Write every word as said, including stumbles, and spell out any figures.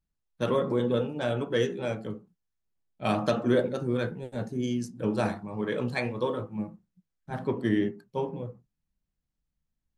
Thật rồi, Bùi Anh Tuấn là lúc đấy là kiểu ờ, tập luyện các thứ là cũng như là thi đấu giải, mà hồi đấy âm thanh có tốt được mà hát cực kỳ tốt luôn.